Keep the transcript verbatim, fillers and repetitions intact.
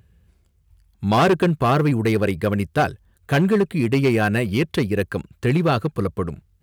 மாறுகண் பார்வை உடையவரை கவனித்தால் கண்களுக்கு இடையேயான ஏற்ற இறக்கம் தெளிவாக புலப்படும்.